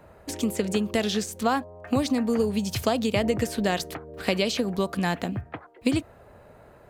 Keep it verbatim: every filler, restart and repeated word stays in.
В день торжества можно было увидеть флаги ряда государств, входящих в блок НАТО. Великобритания